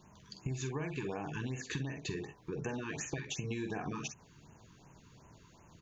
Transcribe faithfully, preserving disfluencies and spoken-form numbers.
He's a regular and is connected, but then I expect he knew that much.